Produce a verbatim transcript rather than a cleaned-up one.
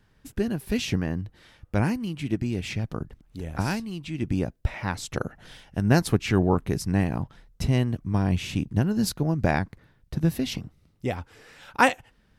You've been a fisherman, but I need you to be a shepherd. Yes. I need you to be a pastor. And that's what your work is now. Tend my sheep. None of this going back to the fishing. Yeah. I